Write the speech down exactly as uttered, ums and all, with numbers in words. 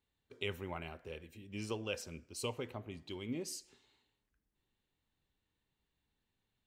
Everyone out there, if you, this is a lesson. The software companies doing this,